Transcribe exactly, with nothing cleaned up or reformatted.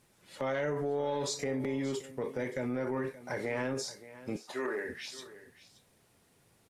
Firewalls can be used to protect a network against intruders.